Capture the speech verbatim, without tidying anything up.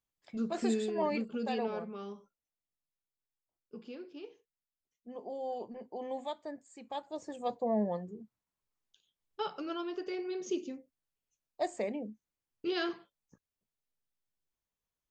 do Vocês que, costumam do ir que no votar dia aonde? normal. O quê? O quê? No, o, o- no voto antecipado, vocês votam aonde? Ah, normalmente até é no mesmo sítio. A sério? Yeah.